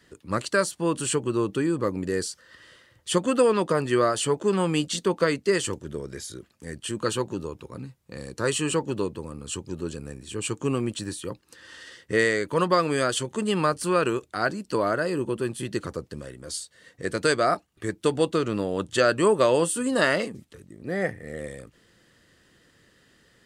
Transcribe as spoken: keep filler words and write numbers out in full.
牧田スポーツ食堂という番組です。食堂の漢字は食の道と書いて食堂です。えー、中華食堂とかね、えー、大衆食堂とかの食堂じゃないでしょ。食の道ですよ。えー、この番組は食にまつわるありとあらゆることについて語ってまいります。えー、例えばペットボトルのお茶量が多すぎないみたいなね、えー